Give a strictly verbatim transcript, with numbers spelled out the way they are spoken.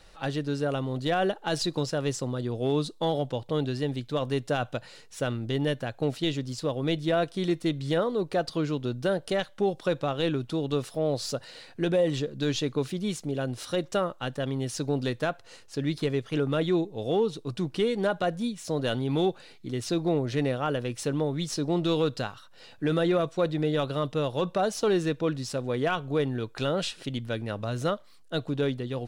A G deux R La Mondiale a su conserver son maillot rose en remportant une deuxième victoire d'étape. Sam Bennett a confié jeudi soir aux médias qu'il était bien aux quatre jours de Dunkerque pour préparer le Tour de France. Le Belge de chez Cofidis, Milan Fretin, a terminé second de l'étape. Celui qui avait pris le maillot rose au Touquet n'a pas dit son dernier mot. Il est second au général avec seulement huit secondes de retard. Le maillot à poids du meilleur grimpeur repasse sur les épaules du Savoyard Gwen Leclinch, Philippe Wagner-Bazin. Un coup d'œil d'ailleurs